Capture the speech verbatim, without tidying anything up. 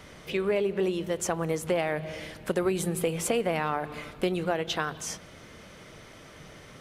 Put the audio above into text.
If you really believe that someone is there for the reasons they say they are, then you've got a chance.